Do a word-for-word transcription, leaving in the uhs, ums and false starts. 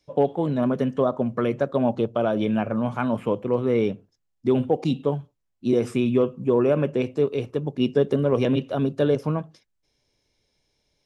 poco y no la meten toda completa como que para llenarnos a nosotros de, de un poquito y decir yo, yo le voy a meter este, este poquito de tecnología a mi, a mi teléfono